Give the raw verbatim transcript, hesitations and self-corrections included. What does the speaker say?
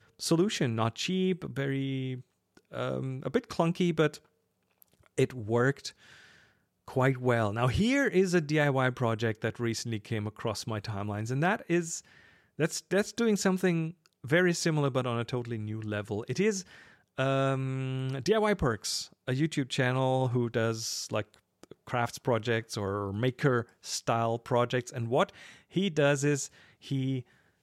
solution. Not cheap, very um, a bit clunky, but it worked quite well. Now, here is a D I Y project that recently came across my timelines, and that is that's that's doing something very similar, but on a totally new level. It is um, D I Y Perks, a YouTube channel who does like crafts projects or maker style projects, and what he does is he